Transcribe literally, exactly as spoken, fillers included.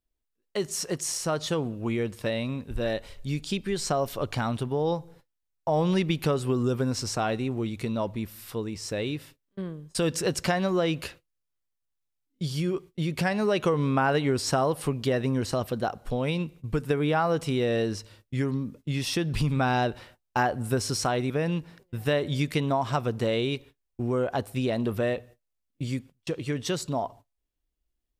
it's it's such a weird thing that you keep yourself accountable only because we live in a society where you cannot be fully safe. Mm. So it's it's kind of like you you kind of like are mad at yourself for getting yourself at that point, but the reality is you're you should be mad at the society even that you cannot have a day where at the end of it you you're just not